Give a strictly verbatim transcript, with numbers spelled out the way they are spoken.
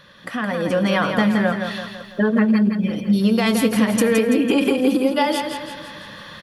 看了也就那样，但是觉得他你你应该去看，就是你你应该是。